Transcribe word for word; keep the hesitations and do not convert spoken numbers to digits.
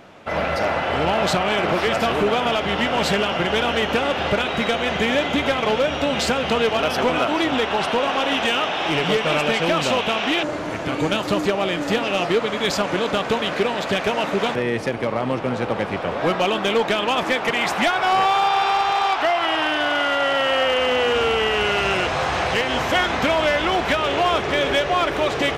Lo vamos a ver, porque esta jugada la vivimos en la primera mitad, prácticamente idéntica. Roberto, un salto de Balasco a Durin, le costó la amarilla y, le y en este caso también. El taconazo hacia Valenciaga, vio venir esa pelota Toni Kroos, que acaba jugando. De Sergio Ramos con ese toquecito. Buen balón de Lucas Vázquez, Cristiano. ¡Gol! El centro de Lucas Vázquez, de Marcos, que